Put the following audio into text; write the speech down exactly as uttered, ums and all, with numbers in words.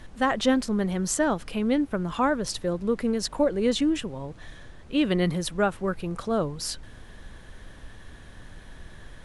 That gentleman himself came in from the harvest field looking as courtly as usual, even in his rough working clothes.